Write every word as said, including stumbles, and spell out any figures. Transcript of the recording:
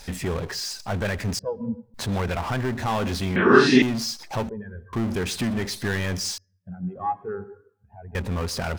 in Felix. I've been a consultant to more than one hundred colleges and universities, helping them improve their student experience, and I'm the author of How to Get the Most Out of